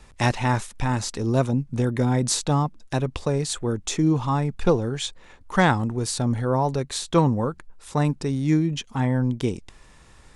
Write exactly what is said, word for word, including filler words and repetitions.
At half past eleven their guide stopped at a place where two high pillars, crowned with some heraldic stonework, flanked a huge iron gate.